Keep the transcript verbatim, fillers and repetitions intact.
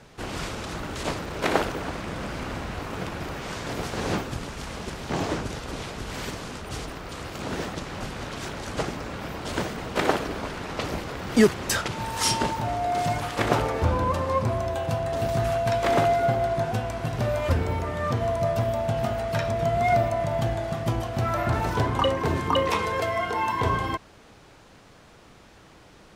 よっと。